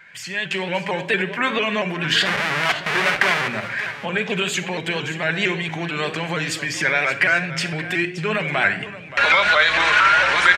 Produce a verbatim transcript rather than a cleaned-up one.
Siens qui ont remporté le plus grand nombre de championnats de la CAN. On écoute un supporter du Mali au micro de notre envoyé spécial à la CAN, Timothée Donamai. Comment voyez-vous